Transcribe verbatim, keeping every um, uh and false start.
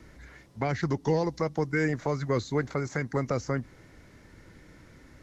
embaixo do colo para poder, em Foz do Iguaçu, a gente fazer essa implantação